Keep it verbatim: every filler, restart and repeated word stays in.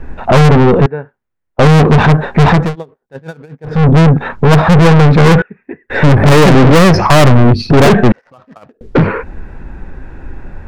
اول ايه ده اول لحد لحد يلا ثلاثين أربعين كرتون بيض ولحد يلا مش عارف هي بيجهز حار مش يركز